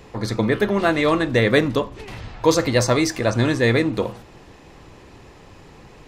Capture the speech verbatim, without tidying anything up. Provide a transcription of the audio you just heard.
Porque se convierte como una neón de evento. Cosa que ya sabéis que las neones de evento